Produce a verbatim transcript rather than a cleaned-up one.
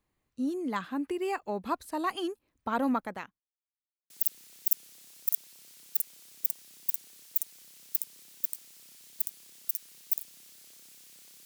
ᱤᱧ ᱞᱟᱦᱟᱱᱛᱤ ᱨᱮᱭᱟᱜ ᱚᱵᱷᱟᱵ ᱥᱟᱞᱟᱜ ᱤᱧ ᱯᱟᱨᱚᱢ ᱟᱠᱟᱫᱟ ᱾